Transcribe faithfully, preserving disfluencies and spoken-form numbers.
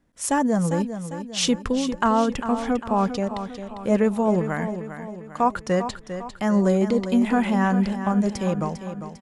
Suddenly, she pulled out of her pocket a revolver, cocked it, and laid it in her hand on the table.